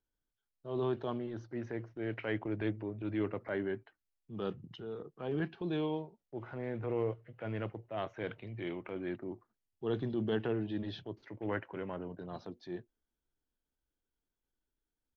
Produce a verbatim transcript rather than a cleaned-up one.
তাহলে হয়তো আমি স্পেস এক্স এ ট্রাই করে দেখবো, যদি ওটা প্রাইভেট। বাট প্রাইভেট হলেও ওখানে ধরো একটা নিরাপত্তা আছে আর কি, যে ওটা যেহেতু ওরা কিন্তু বেটার জিনিসপত্র প্রোভাইড করে মাঝে মধ্যে নাসার চেয়ে।